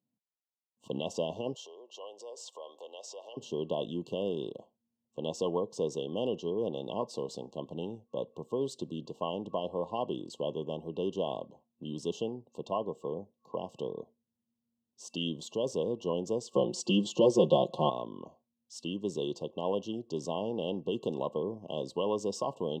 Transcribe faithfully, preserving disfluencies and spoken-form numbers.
Vanessa Hampshire joins us from vanessa hampshire dot U K. Vanessa works as a manager in an outsourcing company, but prefers to be defined by her hobbies rather than her day job: musician, photographer, crafter. Steve Strezza joins us from steve strezza dot com. Steve is a technology, design, and bacon lover, as well as a software